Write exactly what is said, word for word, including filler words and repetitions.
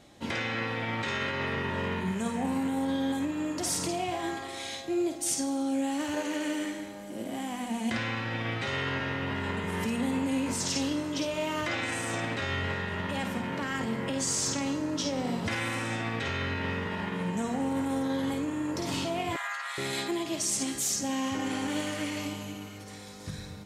No one will understand, and it's alright. I'm feeling these changes. Everybody is strangers. No one will lend a hand, and I guess that's life.